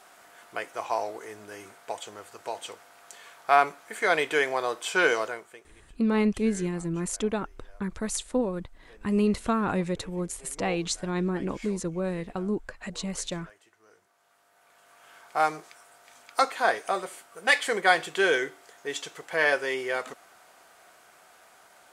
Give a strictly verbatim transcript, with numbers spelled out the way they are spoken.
make the hole in the bottom of the bottle. Um, if you're only doing one or two, I don't think... In my enthusiasm, I stood up. I pressed forward. I leaned far over towards the stage that I might not lose a word, a look, a gesture. Um, okay, uh, the, the next thing we're going to do is to prepare the... Uh,